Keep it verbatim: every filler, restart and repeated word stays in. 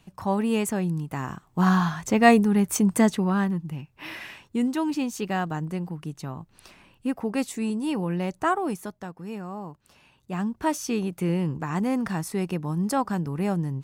거리에서입니다. 와, 제가 이 노래 진짜 좋아하는데 윤종신 씨가 만든 곡이죠. 이 곡의 주인이 원래 따로 있었다고 해요. 양파 씨 등 많은 가수에게 먼저 간 노래였는데